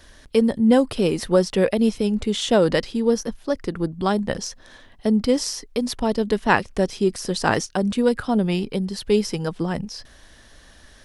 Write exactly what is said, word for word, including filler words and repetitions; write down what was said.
In no case was there anything to show that he was afflicted with blindness, and this in spite of the fact that he exercised undue economy in the spacing of lines.